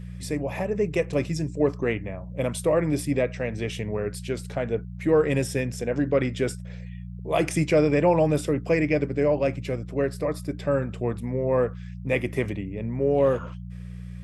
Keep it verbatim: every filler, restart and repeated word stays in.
You say, well, how did they get to, like, he's in fourth grade now, and I'm starting to see that transition where it's just kind of pure innocence and everybody just likes each other. They don't all necessarily play together, but they all like each other, to where it starts to turn towards more negativity and more